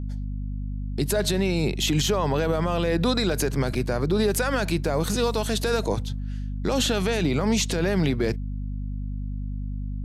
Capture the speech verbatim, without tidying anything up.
מצד שני, שלשום הרב אמר לדודי לצאת מהכיתה, ודודי יצא מהכיתה, הוא החזיר אותו אחרי שתי דקות. לא שווה לי, לא משתלם לי בית.